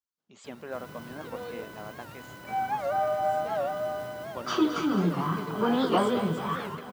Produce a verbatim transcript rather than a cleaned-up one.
Y siempre lo recomiendo porque la verdad que es hermoso. Bueno,